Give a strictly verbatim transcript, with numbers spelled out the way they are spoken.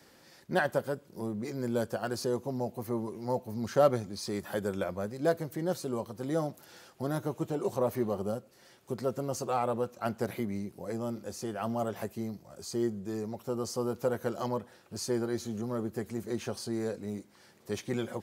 نعتقد وبإذن الله تعالى سيكون موقف موقف مشابه للسيد حيدر العبادي، لكن في نفس الوقت اليوم هناك كتل أخرى في بغداد. كتلة النصر أعربت عن ترحيبه، وأيضا السيد عمار الحكيم والسيد مقتدى الصدر ترك الأمر للسيد رئيس الجمهورية بتكليف أي شخصية لتشكيل الحكومة.